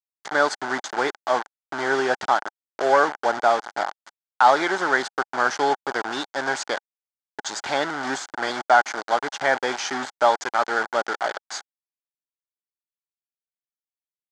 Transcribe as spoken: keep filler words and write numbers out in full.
males can reach a weight of nearly a ton, or one thousand pounds. Alligators are raised for commercial for their meat and their skin, which is canned and used to manufacture luggage, handbags, shoes, belts, and other leather items.